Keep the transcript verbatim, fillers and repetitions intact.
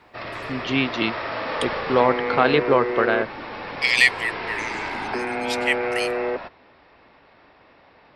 जी जी। एक प्लॉट, खाली प्लॉट पड़ा है। खाली प्लॉट पड़ा है, उसकी